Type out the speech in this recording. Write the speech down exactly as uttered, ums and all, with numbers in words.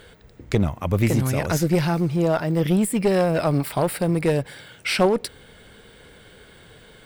Genau, aber wie genau, sieht's ja. aus? Also wir haben hier eine riesige ähm, V-förmige Show